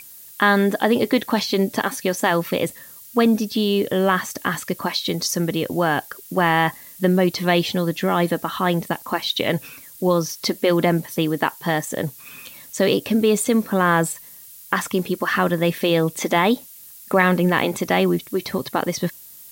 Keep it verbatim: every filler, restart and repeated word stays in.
And I think a good question to ask yourself is, when did you last ask a question to somebody at work where the motivation or the driver behind that question was to build empathy with that person? So it can be as simple as asking people, how do they feel today? Grounding that in today. We've, we've talked about this before.